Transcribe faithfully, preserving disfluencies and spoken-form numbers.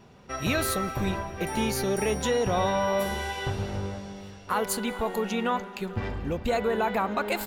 Io son qui e ti sorreggerò. Alzo di poco ginocchio, lo piego e la gamba che